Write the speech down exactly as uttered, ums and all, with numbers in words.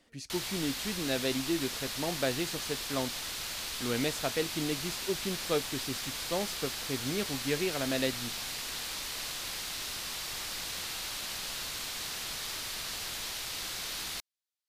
puisqu'aucune étude n'a validé de traitement basé sur cette plante. L'O M S rappelle qu'il n'existe aucune preuve que ces substances peuvent prévenir ou guérir la maladie.